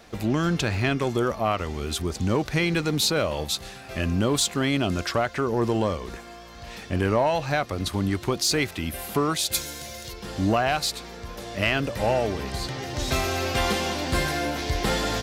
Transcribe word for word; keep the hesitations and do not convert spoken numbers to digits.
have learned to handle their Ottawas with no pain to themselves and no strain on the tractor or the load. And it all happens when you put safety first, last, and always.